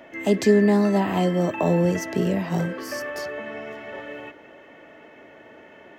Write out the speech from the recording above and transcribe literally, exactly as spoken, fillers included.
I do know that I will always be your host.